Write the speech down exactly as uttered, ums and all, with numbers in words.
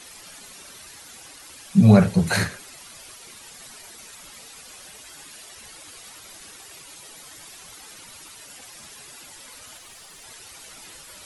Muerto.